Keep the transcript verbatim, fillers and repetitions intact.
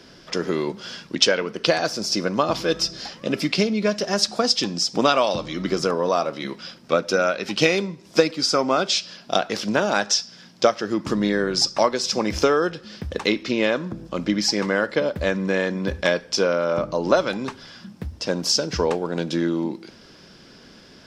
Doctor Who. We chatted with the cast and Stephen Moffat, and if you came, you got to ask questions. Well, not all of you, because there were a lot of you, but uh, if you came, thank you so much. Uh, if not, Doctor Who premieres August twenty-third at eight p.m. on B B C America, and then at uh, eleven, ten Central, we're going to do